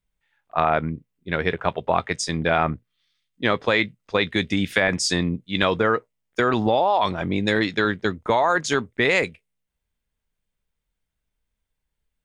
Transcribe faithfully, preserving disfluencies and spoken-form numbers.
Um, you know, hit a couple buckets and, um, you know, played played good defense. And, you know, they're they're long. I mean, their their their guards are big.